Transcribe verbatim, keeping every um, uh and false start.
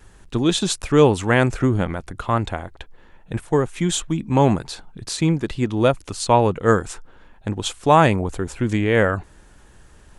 Delicious thrills ran through him at the contact, and for a few sweet moments it seemed that he had left the solid earth and was flying with her through the air.